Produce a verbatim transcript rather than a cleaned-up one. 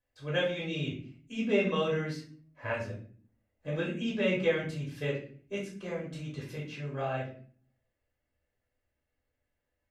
So whatever you need, eBay Motors has it. And with eBay Guaranteed Fit, it's guaranteed to fit your ride.